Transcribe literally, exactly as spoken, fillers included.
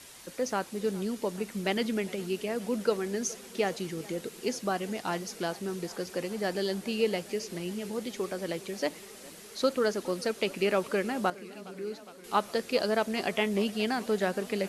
सकता है। साथ में जो न्यू पब्लिक मैनेजमेंट है ये क्या है, गुड गवर्नेंस क्या चीज़ होती है, तो इस बारे में आज इस क्लास में हम डिस्कस करेंगे। ज़्यादा लेंथी ये लेक्चर्स नहीं है, बहुत ही छोटा सा लेक्चर्स है। सो थोड़ा सा कॉन्सेप्ट है क्लियर आउट करना है। बाकी की वीडियोस आप तक के अगर आपने अटेंड नहीं किए ना तो जाकर के